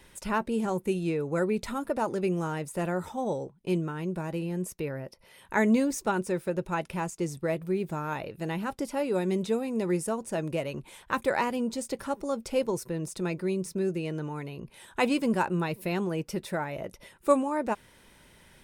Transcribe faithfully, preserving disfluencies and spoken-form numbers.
It's Happy Healthy You, where we talk about living lives that are whole in mind, body, and spirit. Our new sponsor for the podcast is Red Revive, and I have to tell you, I'm enjoying the results I'm getting after adding just a couple of tablespoons to my green smoothie in the morning. I've even gotten my family to try it. For more about